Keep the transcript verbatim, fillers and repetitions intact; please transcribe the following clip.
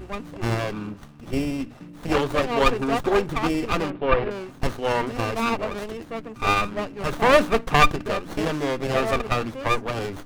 Um, he feels like one who is going to be unemployed as long as he wants to. Um, as far as Vic Tocchet goes, he and Mandy has parted ways